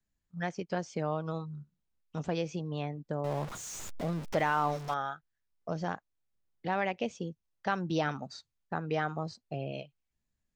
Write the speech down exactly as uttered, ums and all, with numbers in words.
una situación, un, un fallecimiento, un trauma. O sea, la verdad que sí, cambiamos, cambiamos. eh,